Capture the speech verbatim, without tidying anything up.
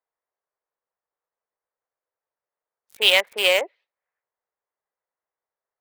Sí, así es.